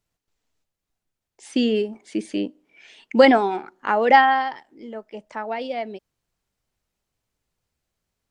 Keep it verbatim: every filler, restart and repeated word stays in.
Sí, sí, sí. Bueno, ahora lo que está guay es